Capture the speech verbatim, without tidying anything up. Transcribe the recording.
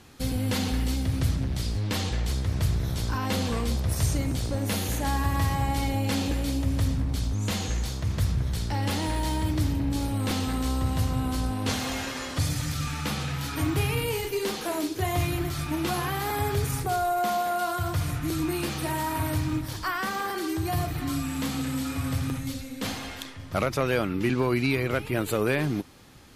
Arratsaldeon, Bilbo Hiria Irratian zaude.